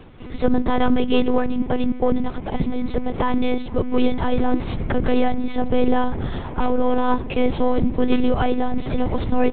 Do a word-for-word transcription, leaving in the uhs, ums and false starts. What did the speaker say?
Samantala may gale warning pa rin po na nakataas ngayon sa Batanes, Babuyan Islands, Cagayan, Isabela, Aurora, Quezon, Pulilio Islands, Ilocos Norte,